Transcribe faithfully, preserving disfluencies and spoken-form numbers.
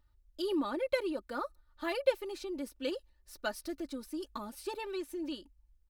ఈ మానిటర్ యొక్క high definition display స్పష్టత చూసి ఆశ్చర్యం వేసింది.